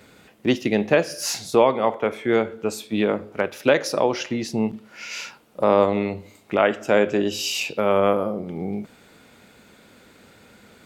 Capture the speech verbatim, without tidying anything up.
Die richtigen Tests sorgen auch dafür, dass wir Red Flags ausschließen. Ähm, gleichzeitig ähm,